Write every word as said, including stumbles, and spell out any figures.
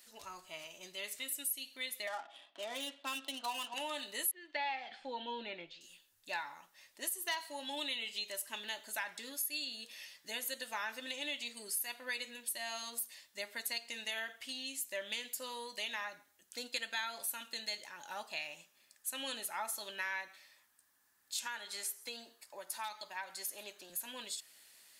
Okay, and there's been some secrets. There are, there is something going on. This is that full moon energy, y'all. This is that full moon energy that's coming up, because I do see there's a divine feminine energy who's separated themselves. They're protecting their peace, their mental. They're not thinking about something that, okay, someone is also not trying to just think or talk about just anything. Someone is